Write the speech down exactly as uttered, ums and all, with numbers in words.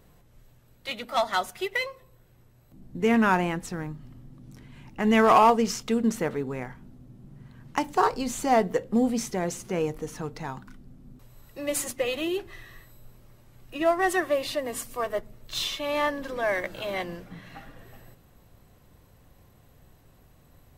Did you call housekeeping? They're not answering. And there are all these students everywhere. I thought you said that movie stars stay at this hotel. Missus Beatty, your reservation is for the Chandler Inn.